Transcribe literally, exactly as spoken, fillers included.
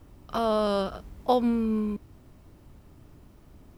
เอ่ออม